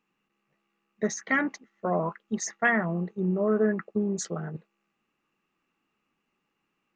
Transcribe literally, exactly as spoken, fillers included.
The scanty frog is found in northern Queensland.